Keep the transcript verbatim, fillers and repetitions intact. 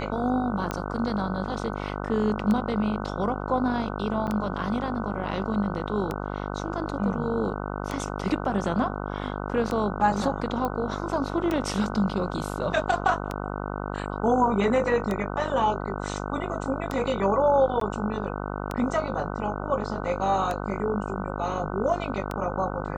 어 맞아. 근데 나는 사실 그 도마뱀이 더럽거나 이런 건 아니라는 거를 알고 있는데도 음. 순간적으로 사실 되게 빠르잖아? 그래서 맞아. 무섭기도 하고 항상 소리를 질렀던 기억이 있어. 어 얘네들 되게 빨라. 그 보니까 종류 되게 여러 종류들 굉장히 많더라고. 그래서 내가 데려온 종류가 모어닝 개코라고 하거든.